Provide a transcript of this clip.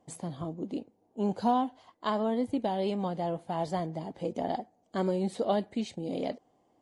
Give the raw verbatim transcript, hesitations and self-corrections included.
تنها بودیم. این کار عوارضی برای مادر و فرزند در پی دارد. اما این سوال پیش می آید: